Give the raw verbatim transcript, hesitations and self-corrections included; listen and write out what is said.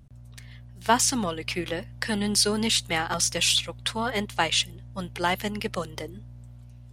Wassermoleküle können so nicht mehr aus der Struktur entweichen und bleiben gebunden.